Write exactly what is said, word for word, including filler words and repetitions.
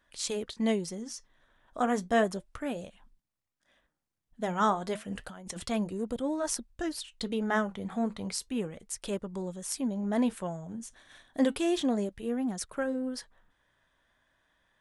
shaped noses, or as birds of prey. There are different kinds of Tengu, but all are supposed to be mountain-haunting spirits capable of assuming many forms, and occasionally appearing as crows,